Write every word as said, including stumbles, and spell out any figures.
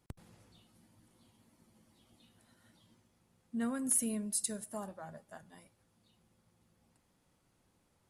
No one seemed to have thought about it that night.